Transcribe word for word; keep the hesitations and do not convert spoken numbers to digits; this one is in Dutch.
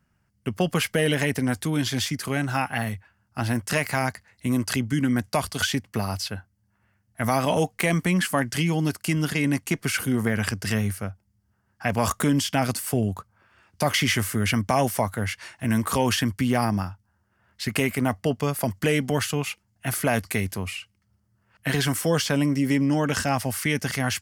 De poppenspeler reed er naartoe in zijn Citroën H I. Aan zijn trekhaak hing een tribune met tachtig zitplaatsen. Er waren ook campings waar driehonderd kinderen in een kippenschuur werden gedreven. Hij bracht kunst naar het volk. Taxichauffeurs en bouwvakkers en hun kroos in pyjama. Ze keken naar poppen van playborstels en fluitketels. Er is een voorstelling die Wim Noordegraaf al veertig jaar